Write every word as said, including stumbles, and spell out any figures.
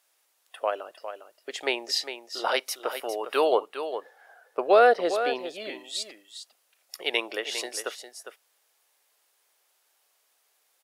twilight, twilight, which means, which means light, light before, before dawn. dawn. The word the has word been has used, been used in English, in English since the... Since the